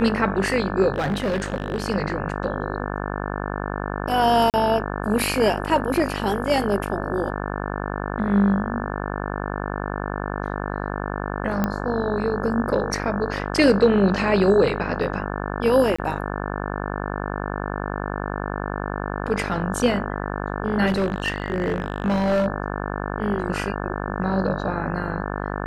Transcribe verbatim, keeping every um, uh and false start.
明它不是一个完全的宠物性的这种动物。呃，不是，它不是常见的宠物。嗯，然后又跟狗差不多。这个动物它有尾巴，对吧？有尾巴，不常见。嗯、那就不是猫。嗯，不是猫的话，那